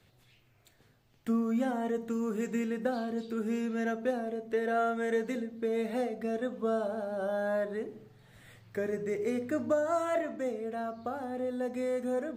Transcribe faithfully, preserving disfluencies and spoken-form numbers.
तू यार तू ही दिलदार, तू ही मेरा प्यार, तेरा मेरे दिल पे है घर बार। कर दे एक बार बेड़ा पार, लगे घर